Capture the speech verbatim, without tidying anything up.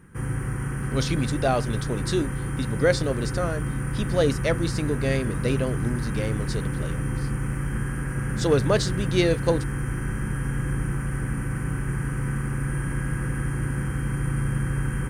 well, excuse me, two thousand twenty-two. He's progressing over this time. He plays every single game, and they don't lose a game until the playoffs. So as much as we give Coach